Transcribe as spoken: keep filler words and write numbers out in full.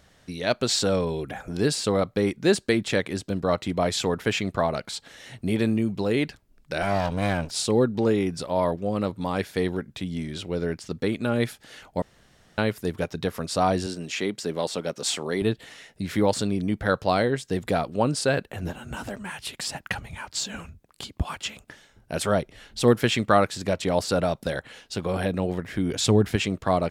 The episode. This or bait. This bait check has been brought to you by Sword Fishing Products. Need a new blade? Oh man, sword blades are one of my favorite to use. Whether it's the bait knife or knife, they've got the different sizes and shapes. They've also got the serrated. If you also need a new pair of pliers, they've got one set and then another magic set coming out soon. Keep watching. That's right. Sword Fishing Products has got you all set up there. So go ahead and over to Sword Fishing Products.